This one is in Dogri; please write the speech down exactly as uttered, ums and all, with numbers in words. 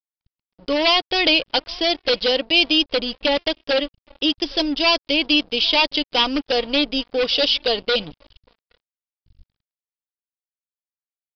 दोआ धड़े अक्सर तजर्बे दी तरीकै तक्कर इक समझौते दी दिशा च कम्म करने दी कोशश करदे न।